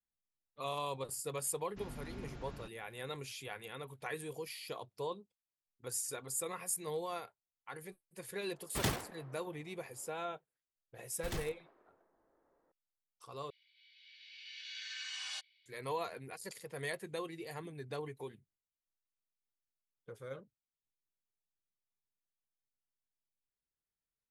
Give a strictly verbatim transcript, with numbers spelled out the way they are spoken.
اه بس بس برضه فريق مش بطل، يعني انا مش يعني انا كنت عايزه يخش ابطال. بس بس انا حاسس ان هو، عارف انت الفرقه اللي بتخسر كاس الدوري دي، بحسها بحسها ان هي خلاص. لان هو من اخر ختاميات الدوري دي اهم من الدوري كله. انت فاهم؟